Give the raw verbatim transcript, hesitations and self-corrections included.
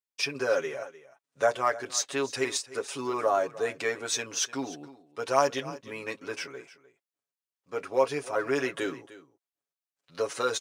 mentioned earlier that I could still taste the fluoride they gave us in school, but I didn't mean it literally. But what if I really do? The first